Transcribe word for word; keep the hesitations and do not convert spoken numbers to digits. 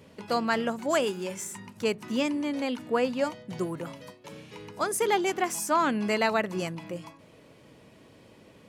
toman los bueyes que tienen el cuello duro. Once las letras son del aguardiente.